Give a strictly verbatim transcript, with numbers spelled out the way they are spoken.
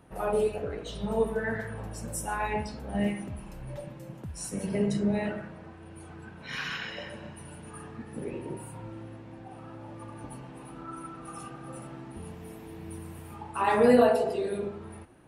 body, reaching over, opposite side, leg, sink into it. Breathe. I really like to do